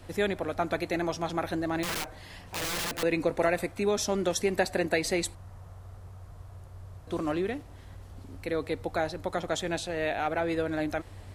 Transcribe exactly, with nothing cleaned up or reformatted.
y por lo tanto aquí tenemos más margen de maniobra para poder incorporar efectivos. Son doscientos treinta y seis turno libre. Creo que pocas, en pocas ocasiones eh, habrá habido en el Ayuntamiento